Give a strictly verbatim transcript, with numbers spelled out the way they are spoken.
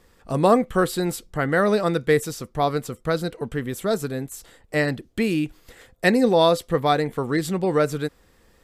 among persons primarily on the basis of province of present or previous residence, and B, any laws providing for reasonable residence